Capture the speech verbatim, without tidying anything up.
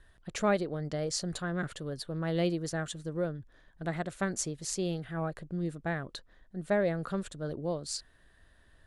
I tried it one day, some time afterwards, when my lady was out of the room, and I had a fancy for seeing how I could move about, and very uncomfortable it was.